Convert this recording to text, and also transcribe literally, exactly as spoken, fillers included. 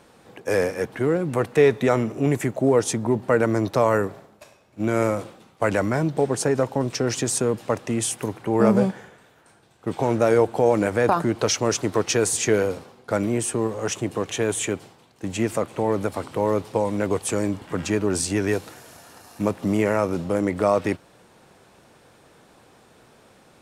e tyre, vërtet janë unifikuar si grup parlamentar në parlament, po përsa i takon çështjes së partisë, strukturave, kërkon dhe ajo kohën e vetë, ky tashmë është një proces që ka nisur, është një proces që të gjithë aktorët dhe faktorët po negociojnë për gjetur zgjidhjet më të mira dhe të bëhemi gati